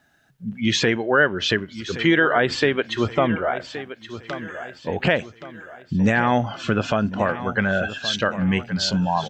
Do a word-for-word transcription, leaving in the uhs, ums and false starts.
You save it wherever. Save it to the computer. I save it to a thumb drive. Okay. Now for the fun part. We're going to start making some models.